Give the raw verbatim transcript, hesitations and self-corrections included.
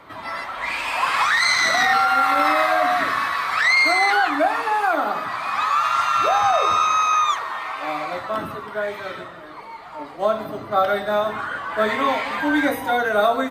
You guys are doing a wonderful crowd right now. But you know, before we get started, I always